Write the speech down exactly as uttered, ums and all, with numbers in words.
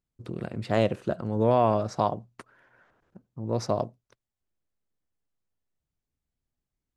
لا مش عارف، لا الموضوع صعب، الموضوع صعب.